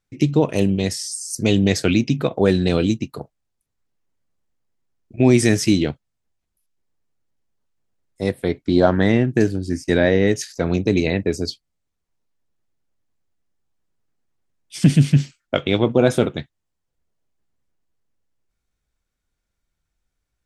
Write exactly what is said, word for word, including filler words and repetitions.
el, mes, el mesolítico o el neolítico? Muy sencillo. Efectivamente, eso si hiciera eso, está muy inteligente, eso es. También fue pura suerte.